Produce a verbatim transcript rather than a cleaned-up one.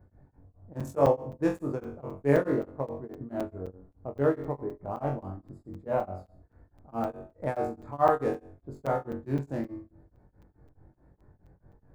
And so this was a, a very appropriate measure, a very appropriate guideline to suggest uh, as a target to start reducing